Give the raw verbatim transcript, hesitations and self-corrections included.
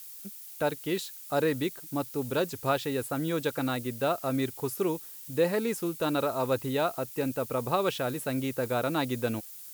Turkish, Arabic ಮತ್ತು ಬ್ರಜ್ ಭಾಷೆಯ ಸಂಯೋಜಕನಾಗಿದ್ದ ಅಮೀರ್ ಖುಸ್ರು, ದೆಹಲಿ ಸುಲ್ತಾನರ ಅವಧಿಯ ಅತ್ಯಂತ ಪ್ರಭಾವಶಾಲಿ ಸಂಗೀತಗಾರನಾಗಿದ್ದನು.